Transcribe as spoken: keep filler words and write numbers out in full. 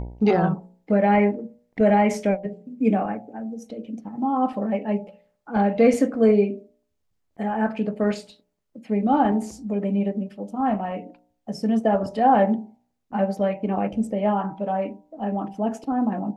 Yeah. Um, but I, but I started, you know, I, I was taking time off, or I, I uh, basically, uh, after the first three months where they needed me full time, I, as soon as that was done, I was like, you know, I can stay on, but I, I want flex time. I want